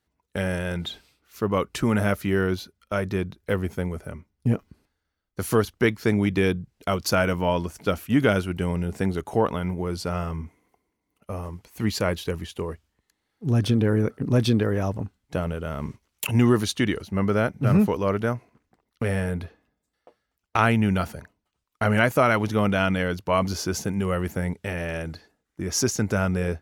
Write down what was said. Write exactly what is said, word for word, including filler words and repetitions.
And for about two and a half years, I did everything with him. Yeah. The first big thing we did outside of all the stuff you guys were doing and things at Cortland was um, um, Three Sides to Every Story. Legendary, legendary album. Down at um, New River Studios. Remember that? Down mm-hmm. in Fort Lauderdale? And I knew nothing. I mean, I thought I was going down there as Bob's assistant, knew everything. And the assistant down there